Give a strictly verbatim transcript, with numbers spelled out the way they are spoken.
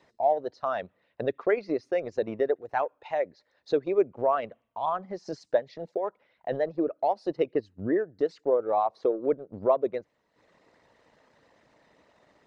all the time. And the craziest thing is that he did it without pegs. So he would grind on his suspension fork, and then he would also take his rear disc rotor off so it wouldn't rub against